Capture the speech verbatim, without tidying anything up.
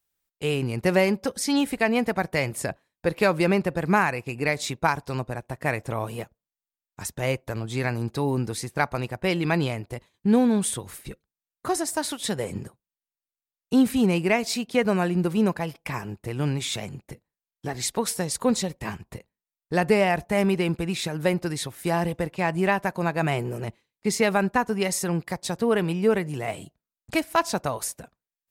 E niente vento significa niente partenza, perché è ovviamente per mare che i greci partono per attaccare Troia. Aspettano, girano in tondo, si strappano i capelli, ma niente, non un soffio. Cosa sta succedendo? Infine i greci chiedono all'indovino Calcante, l'onnisciente. La risposta è sconcertante. La dea Artemide impedisce al vento di soffiare perché è adirata con Agamennone, che si è vantato di essere un cacciatore migliore di lei. Che faccia tosta!